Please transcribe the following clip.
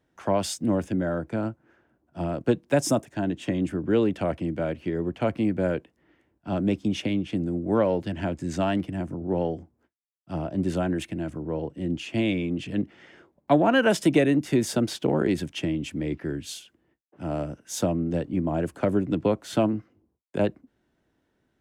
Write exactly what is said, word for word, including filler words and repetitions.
across North America. Uh, but that's not the kind of change we're really talking about here. We're talking about uh, making change in the world and how design can have a role uh, and designers can have a role in change. And I wanted us to get into some stories of change makers, uh, some that you might have covered in the book, some that